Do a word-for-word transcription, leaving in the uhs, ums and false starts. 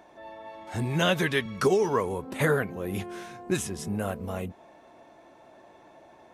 Neither did Goro, apparently. This is not my...